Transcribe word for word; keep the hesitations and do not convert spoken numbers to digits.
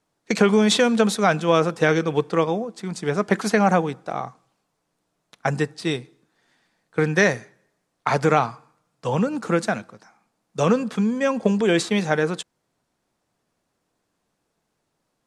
결국은 시험 점수가 안 좋아서 대학에도 못 들어가고 지금 집에서 백수 생활하고 있다. 안 됐지. 그런데 아들아, 너는 그러지 않을 거다. 너는 분명 공부 열심히 잘해서